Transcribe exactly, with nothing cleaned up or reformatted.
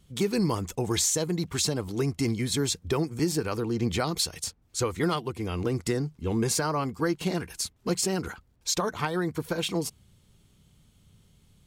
Given month, over seventy percent of LinkedIn users don't visit other leading job sites. So if you're not looking on LinkedIn, you'll miss out on great candidates like Sandra. Start hiring professionals.